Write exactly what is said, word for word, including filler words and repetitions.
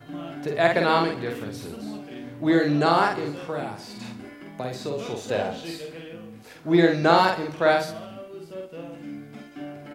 to economic differences. We are not impressed by social status. We are not impressed